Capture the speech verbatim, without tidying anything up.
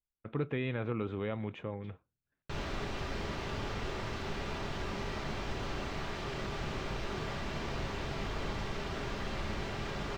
La proteína eso lo sube a mucho a uno.